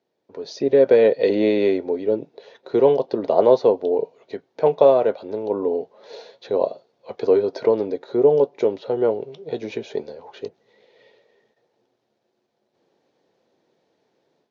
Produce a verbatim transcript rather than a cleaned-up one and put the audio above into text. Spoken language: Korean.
뭐 C레벨, 에이에이에이 뭐 이런 그런 것들로 나눠서 뭐 이렇게 평가를 받는 걸로 제가 앞에 어디서 들었는데 그런 것 좀 설명해 주실 수 있나요, 혹시?